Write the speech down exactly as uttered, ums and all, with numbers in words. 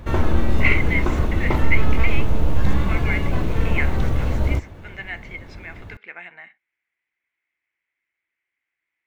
Hennes utveckling har varit helt fantastisk under den här tiden som jag har fått uppleva henne.